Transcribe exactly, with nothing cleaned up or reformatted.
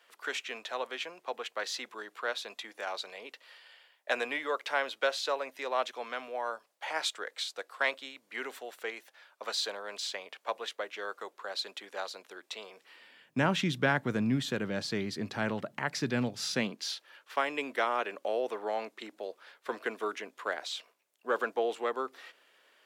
of Christian Television, published by Seabury Press in two thousand eight, and the New York Times best-selling theological memoir, Pastrix, The Cranky, Beautiful Faith of a Sinner and Saint, published by Jericho Press in two thousand thirteen. Now she's back with a new set of essays entitled Accidental Saints, Finding God in All the Wrong People, from Convergent Press. Reverend Bolles-Weber,